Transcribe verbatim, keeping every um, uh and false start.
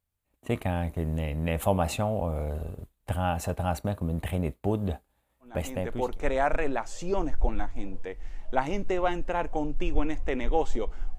Tu sais, quand une, une information euh, trans, se transmet comme une traînée de poudre, ben, c'est un peu por crear relaciones con la gente. La gente va a entrar contigo en este negocio